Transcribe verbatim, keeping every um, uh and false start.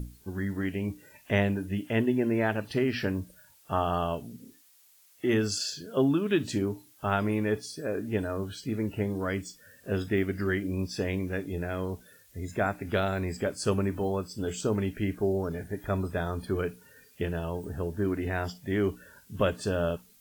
rereading, and the ending in the adaptation uh, is alluded to. I mean, it's, uh, you know, Stephen King writes as David Drayton, saying that, you know, he's got the gun, he's got so many bullets, and there's so many people, and if it comes down to it, you know, he'll do what he has to do. But uh,